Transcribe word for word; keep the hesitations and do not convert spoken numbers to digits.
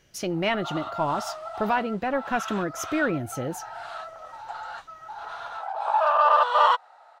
reducing management costs, providing better customer experiences,